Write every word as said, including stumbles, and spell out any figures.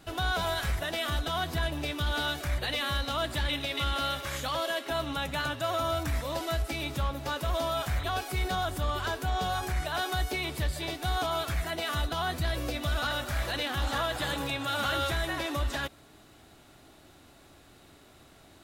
دنیا لو جنگی ما دنیا لو جنگی ما شارکم مگردم اومتی جان فدا یارتی ناز و ادام قامتی چشیدا دنیا لو جنگی ما دنیا لو جنگی ما